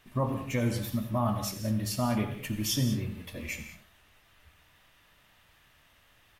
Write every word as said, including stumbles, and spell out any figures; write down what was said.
Robert Joseph McManus then decided to rescind the invitation.